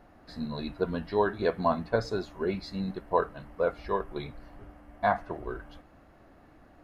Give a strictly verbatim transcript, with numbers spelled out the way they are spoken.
The majority of Montesa's racing department left shortly afterwards.